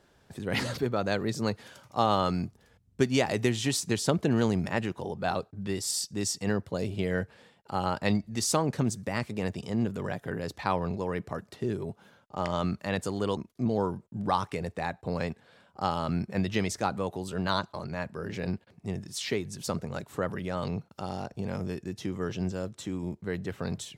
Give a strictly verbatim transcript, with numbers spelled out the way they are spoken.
He's writing a bit about that recently. Um, but yeah, there's just there's something really magical about this this interplay here. Uh, and this song comes back again at the end of the record as Power and Glory Part Two, um, and it's a little more rockin' at that point. Um, and the Jimmy Scott vocals are not on that version. You know, it's shades of something like Forever Young. Uh, you know, the, the two versions of two very different